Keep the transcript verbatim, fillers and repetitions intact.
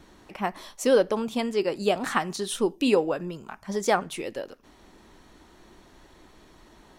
看所有的冬天这个严寒之处必有文明嘛，他是这样觉得的。